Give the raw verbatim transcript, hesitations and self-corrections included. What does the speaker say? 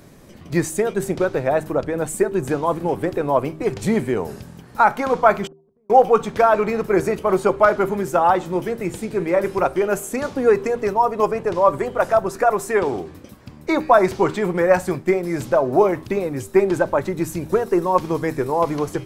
De cento e cinquenta reais por apenas cento e dezenove reais e noventa e nove centavos. Imperdível! Aqui no Parque o Boticário, lindo presente para o seu pai, perfumes Aage noventa e cinco mililitros por apenas cento e oitenta e nove reais e noventa e nove centavos. Vem pra cá buscar o seu! E o pai esportivo merece um tênis da World Tênis, tênis a partir de cinquenta e nove reais e noventa e nove centavos. Você